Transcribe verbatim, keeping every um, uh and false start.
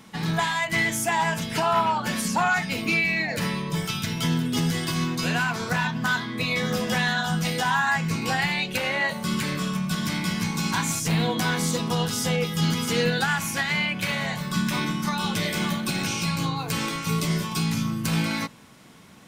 Lightness has a call, it's hard to hear, but I wrap my mirror around me like a blanket. I sail my ship of safety till I sank it. I'm crawling on your shore.